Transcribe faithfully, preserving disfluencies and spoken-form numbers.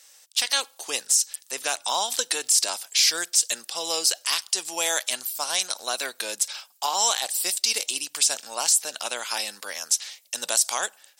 Check out Quince. They've got all the good stuff, shirts and polos, activewear, and fine leather goods, all at fifty to eighty percent less than other high-end brands. And the best part?